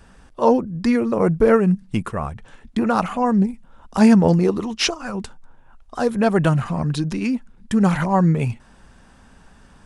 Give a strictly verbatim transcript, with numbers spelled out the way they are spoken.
"Oh, dear Lord Baron," he cried, "do not harm me. I am only a little child. I have never done harm to thee. Do not harm me."